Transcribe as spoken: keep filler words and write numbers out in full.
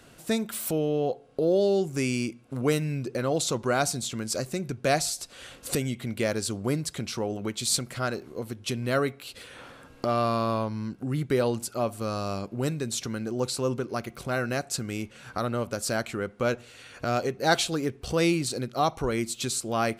I think for all the wind and also brass instruments, I think the best thing you can get is a wind controller, which is some kind of, of a generic um, rebuild of a wind instrument. It looks a little bit like a clarinet to me. I don't know if that's accurate, but uh, it actually, it plays and it operates just like